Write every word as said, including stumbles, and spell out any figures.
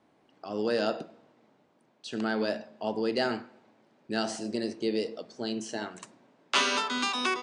all the way up, turn my wet all the way down. Now this is going to give it a plain sound.